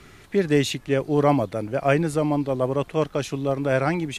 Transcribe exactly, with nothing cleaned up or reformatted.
Bir değişikliğe uğramadan ve aynı zamanda laboratuvar koşullarında herhangi bir